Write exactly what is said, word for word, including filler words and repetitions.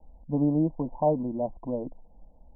The relief was hardly less great.